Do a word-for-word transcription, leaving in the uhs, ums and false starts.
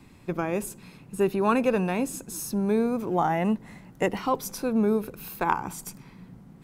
device is that if you want to get a nice smooth line, it helps to move fast.